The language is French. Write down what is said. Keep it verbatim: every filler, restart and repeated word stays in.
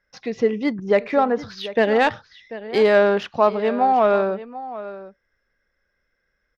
que c'est le vide, il n'y a qu'un être supérieur. Et euh, je crois vraiment... Euh,